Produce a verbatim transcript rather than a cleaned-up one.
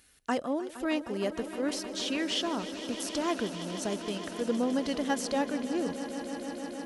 I own frankly at the first sheer shock it staggered me as I think for the moment it has staggered you.